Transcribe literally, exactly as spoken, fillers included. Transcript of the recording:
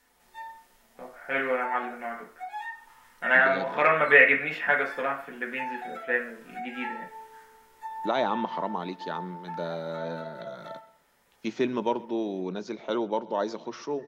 طب حلو يا معلم، عجبك. انا مؤخرا ما بيعجبنيش حاجه الصراحه في اللي بينزل في الافلام الجديده يعني. لا يا عم حرام عليك يا عم، ده في فيلم برضه نازل حلو برضه عايز اخشه،